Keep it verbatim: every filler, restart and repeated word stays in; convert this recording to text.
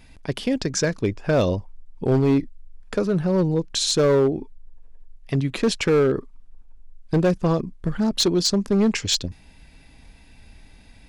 I can't exactly tell, only Cousin Helen looked so... and you kissed her, and I thought perhaps it was something interesting."